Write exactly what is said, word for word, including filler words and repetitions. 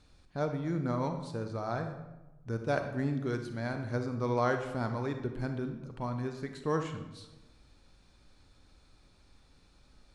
How do you know, says I, that that green goods man hasn't a large family dependent upon his extortions?